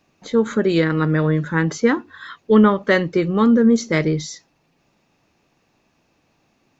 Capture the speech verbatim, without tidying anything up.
oferia en la meua infància un autèntic món de misteris.